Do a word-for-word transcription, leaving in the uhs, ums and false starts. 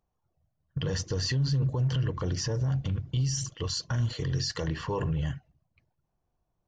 La estación se encuentra localizada en East Los Angeles, California.